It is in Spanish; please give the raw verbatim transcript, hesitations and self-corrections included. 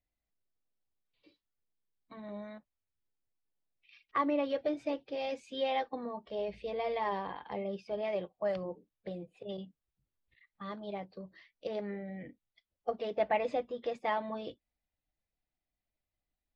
Mm. Ah, mira, yo pensé que sí era como que fiel a la, a la historia del juego, pensé. Ah, mira tú. Em, ok, ¿te parece a ti que estaba muy...